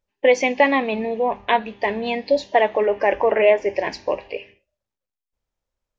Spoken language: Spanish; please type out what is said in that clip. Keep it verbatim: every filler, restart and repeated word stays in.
Presentan a menudo aditamentos para colocar correas de transporte.